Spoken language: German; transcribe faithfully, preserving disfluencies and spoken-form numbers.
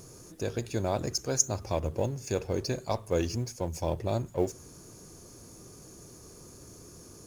Der Regionalexpress nach Paderborn fährt heute abweichend vom Fahrplan auf